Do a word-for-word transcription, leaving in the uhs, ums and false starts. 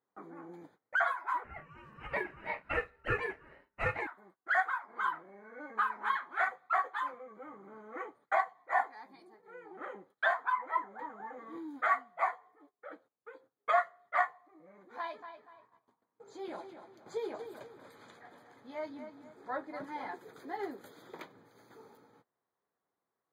Chill, chill. Yeah, you broke it in half. Move.